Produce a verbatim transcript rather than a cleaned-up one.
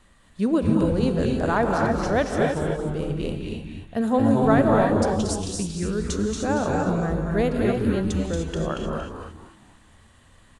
You wouldn't believe it, but I was a dreadful homely baby, and homely right along until just a year or two ago, when my red hair began to grow dark.